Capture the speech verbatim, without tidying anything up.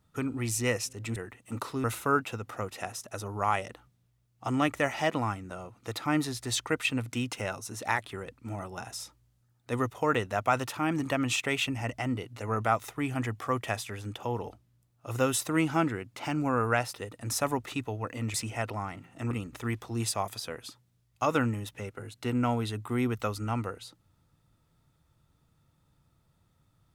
couldn't resist a juicer, including referred to the protest as a riot. Unlike their headline, though, the Times' description of details is accurate, more or less. They reported that by the time the demonstration had ended, there were about three hundred protesters in total. Of those three hundred, ten were arrested and several people were injured. See headline, including three police officers. Other newspapers didn't always agree with those numbers.